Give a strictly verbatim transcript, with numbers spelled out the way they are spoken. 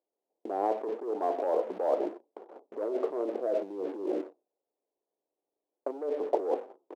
Now I fulfill my part of the body. Don't contact me again. Unless, of course,